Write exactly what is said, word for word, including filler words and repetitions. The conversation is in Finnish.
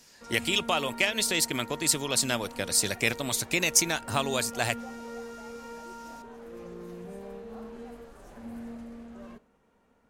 Ja kilpailu on käynnissä Iskemän kotisivuilla. Sinä voit käydä siellä kertomassa, kenet sinä haluaisit lähettää.